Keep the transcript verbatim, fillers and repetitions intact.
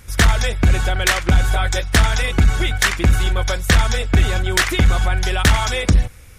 Call me, anytime my love lifestyle get corny. We keep it team up and stormy. Me and you team up and build a army.